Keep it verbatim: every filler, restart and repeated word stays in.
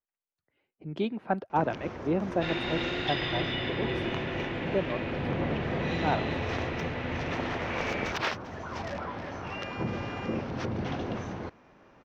Hingegen fand Adamek während seiner Zeit in Frankreich Berücksichtigung in der nordmazedonischen Nationalratspolitik.